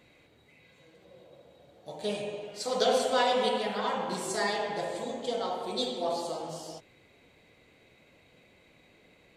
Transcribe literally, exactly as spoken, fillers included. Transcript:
Okay, so that's why we cannot decide the future of any persons